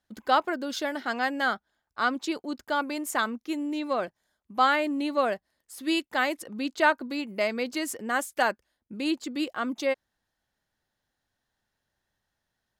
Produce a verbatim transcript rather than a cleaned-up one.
उदका प्रदुशण हांगा ना आमचीं उदकां बीन सामकी निवळ, बांय निवळ, स्वि कांयच बिचाक बी डॅमेजीस नासतात बीच बी आमचे